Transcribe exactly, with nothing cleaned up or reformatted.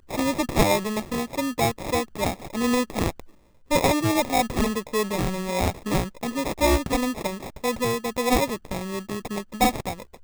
He was a tired and a handsome, dark-silk dress and a new coat. Her envy had had time to cool down in the last month, and her strong common sense told her that the wiser plan would be to make the best of it.